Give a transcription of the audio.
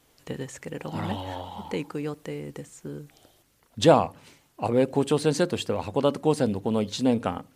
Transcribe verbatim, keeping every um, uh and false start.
でですけれどもね、持っていく予定です。じゃあ安倍校長先生としては函館高専のこのいちねんかん